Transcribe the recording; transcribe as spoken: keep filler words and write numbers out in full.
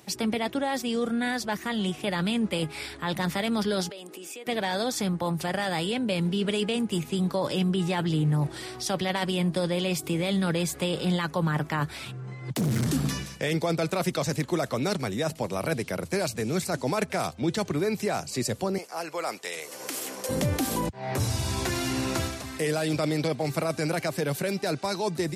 Las temperaturas diurnas bajan ligeramente. Alcanzaremos los veintisiete grados en Ponferrada y en Bembibre y veinticinco en Villablino. Soplará viento del este y del noreste en la comarca. En cuanto al tráfico, se circula con normalidad por la red de carreteras de nuestra comarca. Mucha prudencia si se pone al volante. El Ayuntamiento de Ponferrada tendrá que hacer frente al pago de